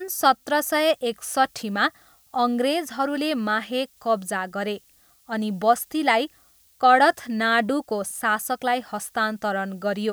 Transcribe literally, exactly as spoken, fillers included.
सत्र सय एकसट्ठीमा अङ्ग्रेजहरूले माहे कब्जा गरे अनि बस्तीलाई कडथनाडूको शासकलाई हस्तान्तरण गरियो।